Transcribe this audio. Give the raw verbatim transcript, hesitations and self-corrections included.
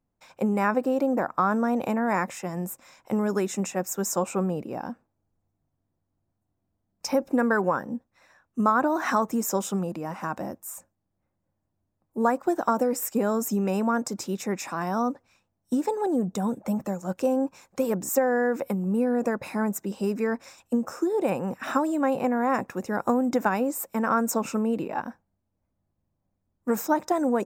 in navigating their online interactions and relationships with social media. Tip number one, model healthy social media habits. Like with other skills you may want to teach your child, even when you don't think they're looking, they observe and mirror their parents' behavior, including how you might interact with your own device and on social media. Reflect on what